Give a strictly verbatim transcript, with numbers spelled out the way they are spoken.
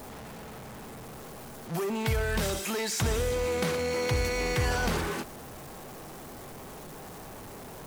When you're not listening,